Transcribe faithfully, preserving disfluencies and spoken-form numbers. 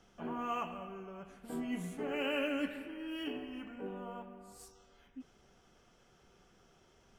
Alle, wie welk, wie blass.